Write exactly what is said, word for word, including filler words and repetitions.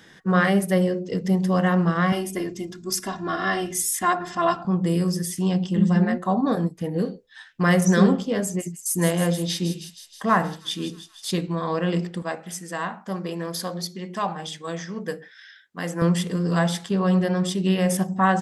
Mas daí eu, eu tento orar mais, daí eu tento buscar mais, sabe, falar com Deus, assim, aquilo vai me Uhum. acalmando, entendeu? Mas não Sim. que às vezes, né, a gente, claro, a gente chega uma hora ali que tu vai precisar, também não só do espiritual, mas de uma ajuda, mas não, eu acho que eu ainda não cheguei a essa fase